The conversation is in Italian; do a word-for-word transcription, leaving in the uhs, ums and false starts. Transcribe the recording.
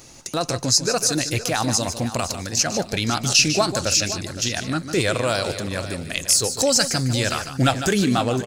L'altra considerazione è che Amazon ha comprato, come dicevamo prima, il cinquanta per cento di M G M per otto miliardi e mezzo. Cosa cambierà? Una prima valutazione